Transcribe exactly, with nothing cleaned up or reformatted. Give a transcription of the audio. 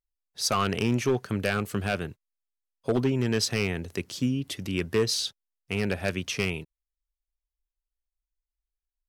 saw an angel come down from heaven, holding in his hand the key to the abyss and a heavy chain.